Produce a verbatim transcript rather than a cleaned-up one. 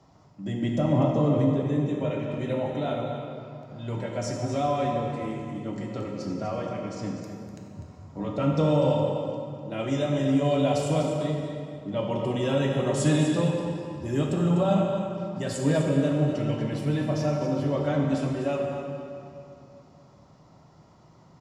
Le invitamos a todos los intendentes para que tuviéramos claro lo que acá se jugaba y lo que, y lo que esto representaba y representa. Por lo tanto, la vida me dio la suerte y la oportunidad de conocer esto desde otro lugar y a su vez aprender mucho. Lo que me suele pasar cuando llego acá, empiezo a mirar